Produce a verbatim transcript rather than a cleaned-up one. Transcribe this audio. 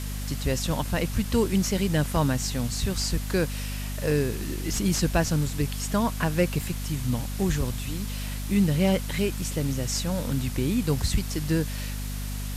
situation, enfin, est plutôt une série d'informations sur ce que euh, il se passe en Ouzbékistan, avec effectivement aujourd'hui une ré- réislamisation du pays, donc suite de